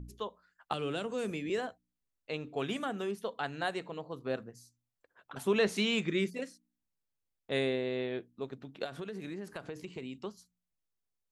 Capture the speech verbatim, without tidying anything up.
visto a lo largo de mi vida, en Colima no he visto a nadie con ojos verdes. Azules sí, grises, eh, lo que tú, qui- azules y grises, cafés ligeritos,